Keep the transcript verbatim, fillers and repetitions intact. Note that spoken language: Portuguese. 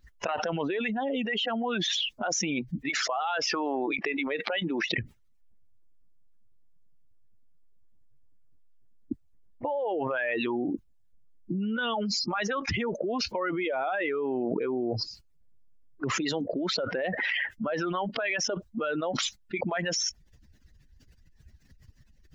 tratamos eles, né, e deixamos, assim, de fácil entendimento para a indústria. Pô, velho, não, mas eu tenho o curso Power B I, eu, eu, eu fiz um curso até, mas eu não pego essa, não fico mais nessa